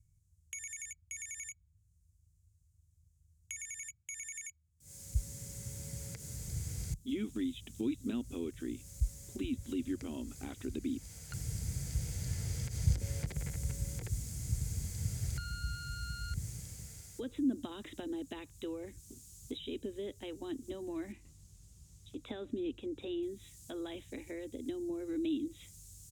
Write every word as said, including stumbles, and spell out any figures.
You've reached Voicemail Poetry. Please leave your poem after the beep. What's in the box by my back door? The shape of it I want no more. She tells me it contains a life for her that no more remains.